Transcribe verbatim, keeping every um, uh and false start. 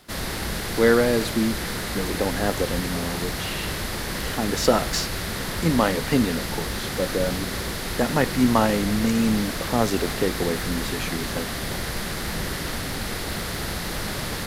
Whereas we really don't have that anymore, which kind of sucks. In my opinion, of course. But um, that might be my main positive takeaway from this issue. Is that